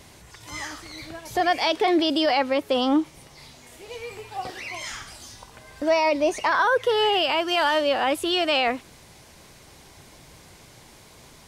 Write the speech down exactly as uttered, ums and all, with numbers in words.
So that I can video everything. Where this? Oh, okay, I will, I will. I'll see you there.